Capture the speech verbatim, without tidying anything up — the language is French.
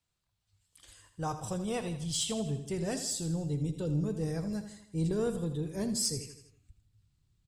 La première édition de Télès selon des méthodes modernes est l'œuvre de Hensée.